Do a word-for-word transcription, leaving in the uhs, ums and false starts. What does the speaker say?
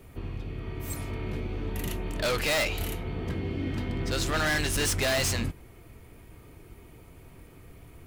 Okay. So let's run around as this guy and